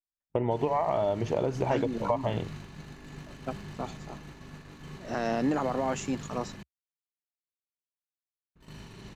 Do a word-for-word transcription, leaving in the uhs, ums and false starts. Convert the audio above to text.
فالموضوع آه، مش ألذ حاجة ايوه بصراحة ايوه، يعني. صح صح صح. آه نلعب أربعة وعشرين خلاص.